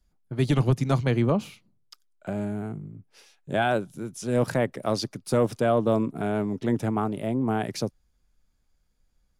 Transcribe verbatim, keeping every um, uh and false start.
Weet je nog wat die nachtmerrie was? Uh, ja, het, het is heel gek. Als ik het zo vertel, dan um, klinkt het helemaal niet eng. Maar ik zat